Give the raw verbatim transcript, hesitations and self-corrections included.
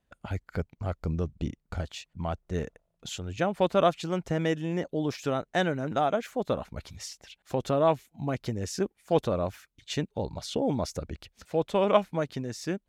hakikat hakkında birkaç madde sunacağım. Fotoğrafçılığın temelini oluşturan en önemli araç fotoğraf makinesidir. Fotoğraf makinesi fotoğraf için olmazsa olmaz tabii ki. Fotoğraf makinesi